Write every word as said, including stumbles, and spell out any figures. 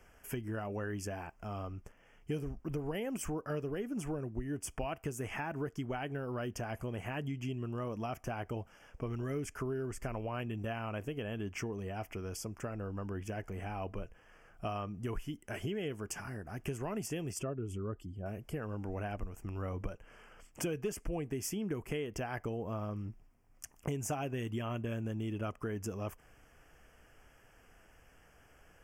figure out where he's at. Um, you know, the the Rams were or the Ravens were in a weird spot because they had Ricky Wagner at right tackle and they had Eugene Monroe at left tackle, but Monroe's career was kind of winding down. I think it ended shortly after this. I'm trying to remember exactly how, but um, you know, he he may have retired because Ronnie Stanley started as a rookie. I can't remember what happened with Monroe, but so at this point they seemed okay at tackle. Um, inside they had Yanda and then needed upgrades at left.